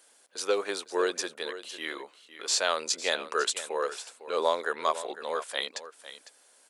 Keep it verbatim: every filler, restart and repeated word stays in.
As though his words had been a cue, the sounds again burst forth, no longer muffled nor faint.